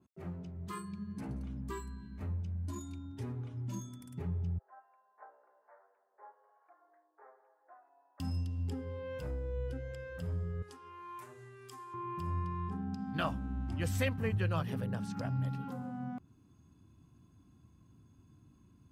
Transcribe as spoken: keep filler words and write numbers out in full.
No, you simply do not have enough scrap metal.